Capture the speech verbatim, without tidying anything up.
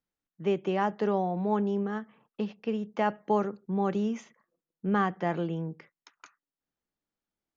de teatro homónima escrita por Maurice Maeterlinck.